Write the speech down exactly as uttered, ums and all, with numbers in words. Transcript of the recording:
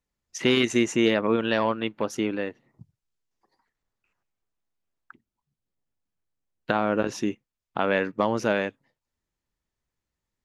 Sí, sí, sí, había un león imposible. La verdad, sí. A ver, vamos a ver.